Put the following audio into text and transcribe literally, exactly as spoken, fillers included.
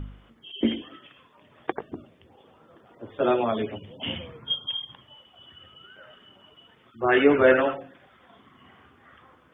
अस्सलाम वालेकुम भाइयों बहनों,